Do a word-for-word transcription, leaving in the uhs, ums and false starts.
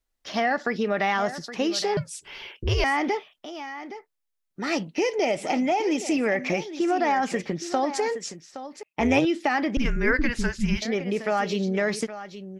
care for hemodialysis care for patients, hemodialysis. and and my goodness, my and then goodness. you see you were a hemodialysis consultant, consultant, and then you founded the American Association of Nephrology Nurses.